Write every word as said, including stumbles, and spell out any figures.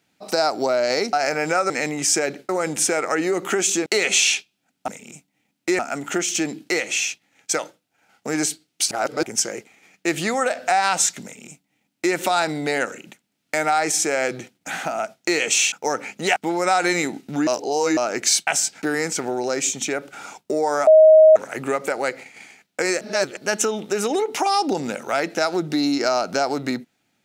that way. Uh, and another, and he said, and said, are you a Christian-ish? I'm Christian-ish. So let me just stop and say, if you were to ask me if I'm married, and I said, uh, ish, or yeah, but without any real uh, experience of a relationship, or uh, I grew up that way, that, that's a, there's a little problem there, right? That would be, uh, that would be